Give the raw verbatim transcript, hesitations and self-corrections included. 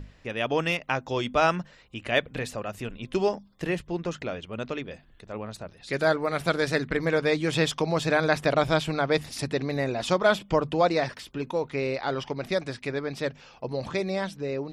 de Abone, Acoipam y C A E P Restauración. Y tuvo tres puntos claves. Bonet Oliver, ¿qué tal? Buenas tardes. ¿Qué tal? Buenas tardes. El primero de ellos es cómo serán las terrazas una vez se terminen las obras. Portuaria explicó que a los comerciantes que deben ser homogéneas de un